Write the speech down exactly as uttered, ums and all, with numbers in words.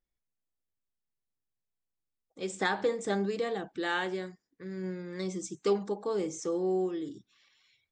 Estaba pensando ir a la playa. Mm, necesito un poco de sol y,